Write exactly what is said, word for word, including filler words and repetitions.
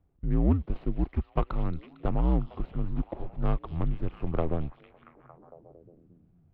میون تصور چھُ پکان تمام قٕسمن ہٕنٛدِ خوفناک منظر سُمبراوان